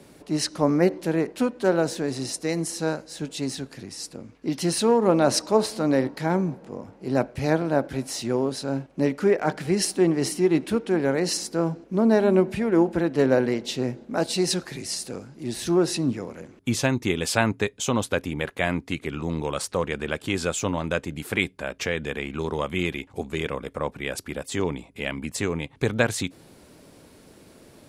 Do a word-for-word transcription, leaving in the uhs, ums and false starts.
di scommettere tutta la sua esistenza su Gesù Cristo. Il tesoro nascosto nel campo e la perla preziosa, nel cui acquisto investire tutto il resto, non erano più le opere della legge, ma Gesù Cristo, il suo Signore. I santi e le sante sono stati i mercanti che lungo la storia della Chiesa sono andati di fretta a cedere i loro averi, ovvero le proprie aspirazioni e ambizioni, per darsi